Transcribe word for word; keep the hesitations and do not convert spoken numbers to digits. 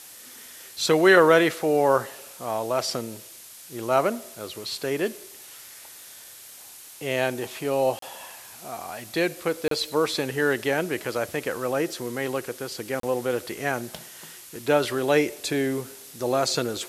So we are ready for uh, lesson eleven, as was stated. And if you'll, uh, I did put this verse in here again because I think it relates. We may look at this again a little bit at the end. It does relate to the lesson as